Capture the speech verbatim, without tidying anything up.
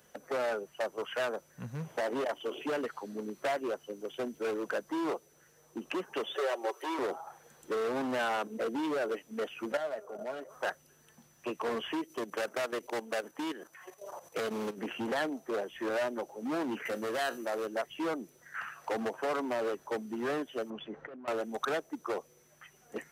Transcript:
a desarrollar uh-huh. tareas sociales comunitarias en los centros educativos, y que esto sea motivo de una medida desmesurada como esta, que consiste en tratar de convertir en vigilante al ciudadano común y generar la delación como forma de convivencia en un sistema democrático,